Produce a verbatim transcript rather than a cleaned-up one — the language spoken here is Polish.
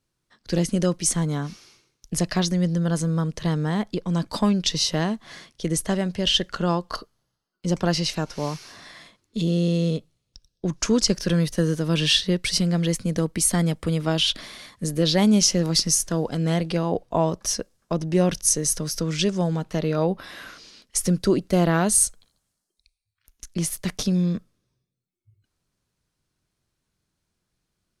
która jest nie do opisania. Za każdym jednym razem mam tremę i ona kończy się, kiedy stawiam pierwszy krok i zapala się światło. I uczucie, które mi wtedy towarzyszy, przysięgam, że jest nie do opisania, ponieważ zderzenie się właśnie z tą energią od odbiorcy, z tą, z tą żywą materią, z tym tu i teraz jest takim